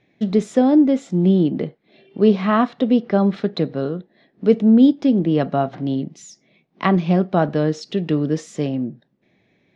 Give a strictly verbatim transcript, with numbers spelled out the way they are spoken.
To discern this need, we have to be comfortable with meeting the above needs and help others to do the same.